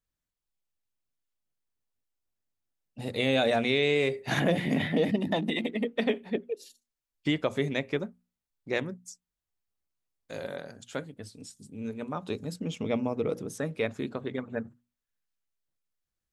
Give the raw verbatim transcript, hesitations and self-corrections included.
ايه يعني ايه؟ يعني ايه؟ في كافيه هناك كده جامد. آه مش فاكر اسم، نجمعه اسمي مش مجمعه دلوقتي، بس يعني كان في كافيه جامد هناك.